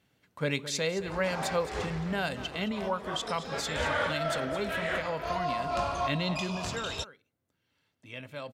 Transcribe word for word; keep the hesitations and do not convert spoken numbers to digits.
Critics say the Rams hope to nudge any workers' compensation claims away from California and into Missouri. The N F L